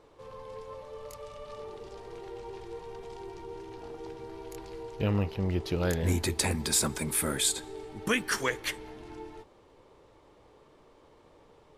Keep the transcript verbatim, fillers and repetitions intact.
Ja, man kan get you right. Need to tend to something first. Be quick.